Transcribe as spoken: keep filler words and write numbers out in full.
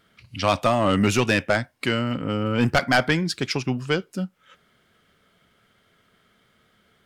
J'entends euh, mesure d'impact. Euh, impact mapping, c'est quelque chose que vous faites?